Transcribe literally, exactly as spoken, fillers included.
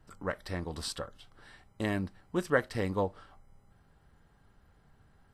rectangle to start. And with rectangle,